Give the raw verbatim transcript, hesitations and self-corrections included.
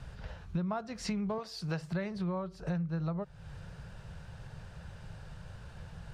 The magic symbols, the strange words, and the labor